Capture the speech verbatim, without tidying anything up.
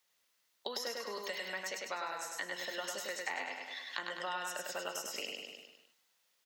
also called the Hermetic vase and the philosopher's egg and the vase of philosophy.